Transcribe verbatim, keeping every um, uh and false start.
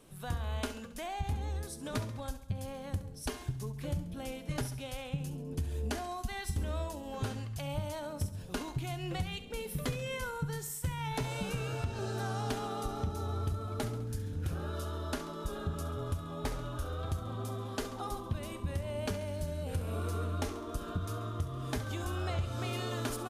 Vine, there's no one else who can play this game. No, there's no one else who can make me feel the same. Oh, oh baby, you make me lose my